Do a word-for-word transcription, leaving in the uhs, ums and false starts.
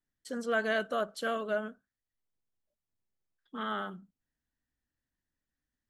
Sense लगाया तो अच्छा होगा। हाँ।